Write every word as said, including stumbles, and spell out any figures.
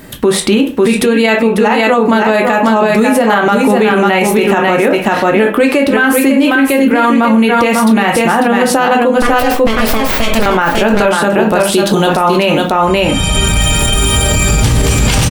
पुष्टि भिक्टोरियाको ब्ल्याक रकमा गएका थप दुईजनामा कोभिड उन्नाइस देखा पर्यो र क्रिकेटमा सिडनी क्रिकेट ग्राउन्डमा हुने टेस्ट म्याचमा रङ्गशालाको मसालाको मात्र दर्शक उपस्थित हुन पाउने